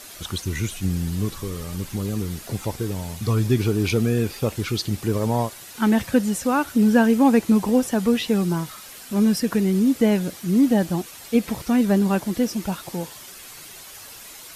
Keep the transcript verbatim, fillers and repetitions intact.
parce que c'était juste une autre, un autre moyen de me conforter dans, dans l'idée que j'allais jamais faire quelque chose qui me plaît vraiment. Un mercredi soir, nous arrivons avec nos gros sabots chez Omar. On ne se connaît ni d'Ève ni d'Adam, et pourtant il va nous raconter son parcours.